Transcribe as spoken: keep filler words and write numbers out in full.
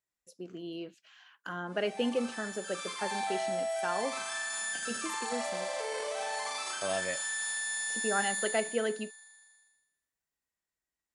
we leave. Um, but I think in terms of like the presentation itself, I think just be yourself. I love it. To be honest, like I feel like you